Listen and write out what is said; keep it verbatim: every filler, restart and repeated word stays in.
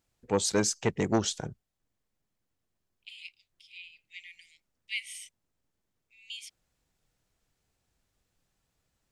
postres que te gustan. Ok, bueno, no, pues mis